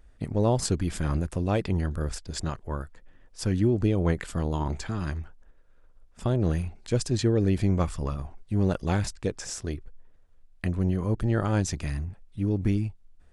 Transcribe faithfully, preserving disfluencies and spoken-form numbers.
It will also be found that the light in your berths does not work, so you will be awake for a long time. Finally, just as you are leaving Buffalo, you will at last get to sleep, and when you open your eyes again, you will be